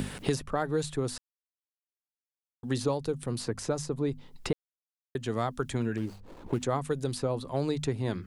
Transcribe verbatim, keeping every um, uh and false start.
His progress to a resulted from successively taking advantage of opportunities which offered themselves only to him.